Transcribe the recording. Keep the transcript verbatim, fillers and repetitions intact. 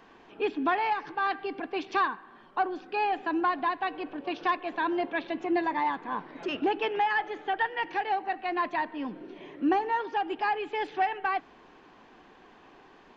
इस बड़े अखबार की प्रतिष्ठा और उसके संवाददाता की प्रतिष्ठा के सामने प्रश्न चिन्ह लगाया था। लेकिन मैं आज इस सदन में खड़े होकर कहना चाहती हूँ, मैंने उस अधिकारी से स्वयं बात